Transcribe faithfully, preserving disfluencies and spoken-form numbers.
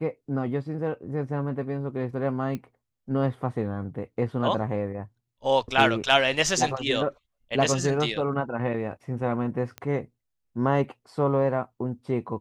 Que, no, yo sincer- sinceramente pienso que la historia de Mike no es fascinante, es una ¿No? tragedia. Oh, claro, Y claro, en ese la sentido. considero, En la ese considero sentido. solo una tragedia. Sinceramente, es que Mike solo era un chico